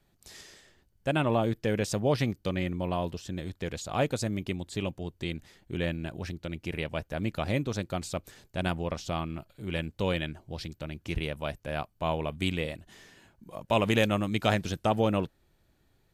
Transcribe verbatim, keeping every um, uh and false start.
Tänään ollaan yhteydessä Washingtoniin. Me ollaan oltu sinne yhteydessä aikaisemminkin, mutta silloin puhuttiin Ylen Washingtonin kirjeenvaihtaja Mika Hentusen kanssa. Tänään vuorossa on Ylen toinen Washingtonin kirjeenvaihtaja Paula Vilén. Paula Vilén on Mika Hentusen tavoin ollut